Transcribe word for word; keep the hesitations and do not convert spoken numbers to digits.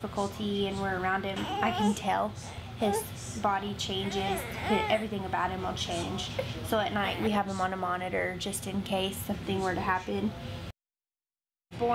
difficulty and we're around him, I can tell his body changes, everything about him will change. So at night we have him on a monitor just in case something were to happen.